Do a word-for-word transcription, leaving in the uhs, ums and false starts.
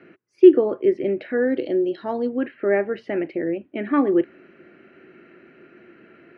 Siegel is interred in the Hollywood Forever Cemetery in Hollywood.